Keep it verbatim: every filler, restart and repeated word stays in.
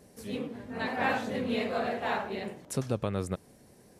na każdym jego etapie. Co dla Pana znaczy